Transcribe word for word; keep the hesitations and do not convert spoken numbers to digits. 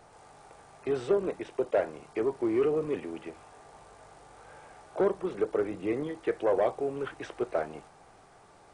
Из зоны испытаний эвакуированы люди. Корпус для проведения тепловакуумных испытаний.